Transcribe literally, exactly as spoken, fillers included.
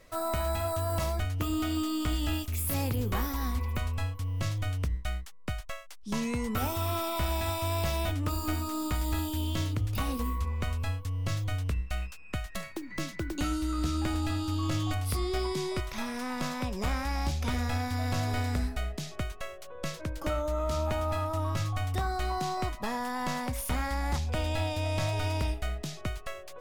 ピクセルワールド夢見てるいつからか言葉さえ